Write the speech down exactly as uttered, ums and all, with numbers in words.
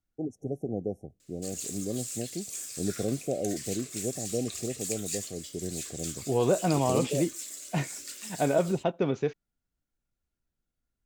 مشكلة في النضافة، يعني أنا اللي أنا سمعته إن فرنسا أو باريس بالذات عندها مشكلة في موضوع النضافة والفيران والكلام ده. والله أنا ما طب أنت أعرفش ليه. أنا قبل حتى ما أسافر